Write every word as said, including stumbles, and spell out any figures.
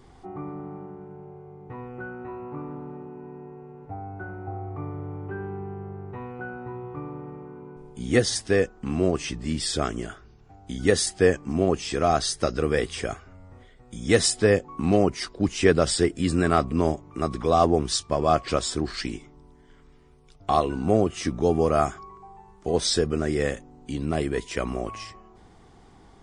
Jeste moć disanja, jeste moć rasta drveća, jeste moć kuće da se iznenadno nad glavom spavača sruši, al moć govora posebna je i najveća moć.